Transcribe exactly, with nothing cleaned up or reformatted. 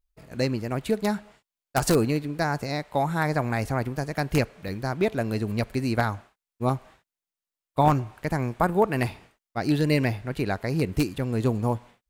Ở đây mình sẽ nói trước nhá. Giả sử như chúng ta sẽ có hai cái dòng này, sau này chúng ta sẽ can thiệp để chúng ta biết là người dùng nhập cái gì vào, đúng không? Còn cái thằng password này này và username này nó chỉ là cái hiển thị cho người dùng thôi.